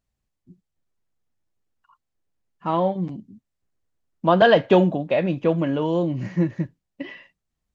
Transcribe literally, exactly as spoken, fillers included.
Không, món đó là chung của cả miền Trung mình luôn.